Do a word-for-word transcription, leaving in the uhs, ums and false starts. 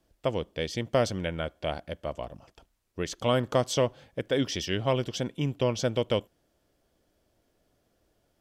Tavoitteisiin pääseminen näyttää epävarmalta. Rich Klein katsoo, että yksi syy hallituksen intoon sen toteuttaa